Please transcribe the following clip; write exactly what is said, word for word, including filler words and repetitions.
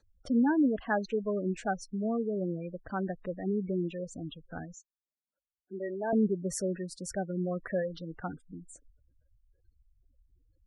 To none would Hasdrubal entrust more willingly the conduct of any dangerous enterprise. Under none did the soldiers discover more courage and confidence.